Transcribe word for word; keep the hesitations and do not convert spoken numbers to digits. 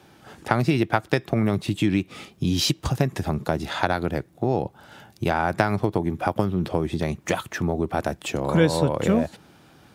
당시 이제 박 대통령 지지율이 이십 퍼센트 선까지 하락을 했고 야당 소속인 박원순 서울시장이 쫙 주목을 받았죠. 그랬었죠. 예.